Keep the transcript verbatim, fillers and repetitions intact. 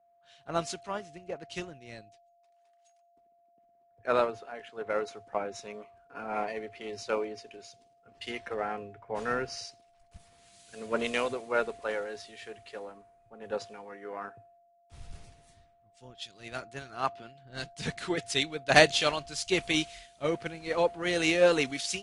And I'm surprised he didn't get the kill in the end. Yeah, that was actually very surprising. Uh, A V P is so easy to just peek around corners. And when you know that where the player is, you should kill him when he doesn't know where you are. Unfortunately, that didn't happen. Uh, Quitty with the headshot onto Skippy, opening it up really early. We've seen